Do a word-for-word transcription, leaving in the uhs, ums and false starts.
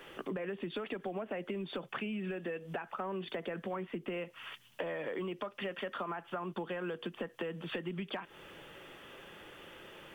ben là, c'est sûr que pour moi, ça a été une surprise là, de, d'apprendre jusqu'à quel point c'était euh, une époque très, très traumatisante pour elle, là, toute cette, ce début de carrière.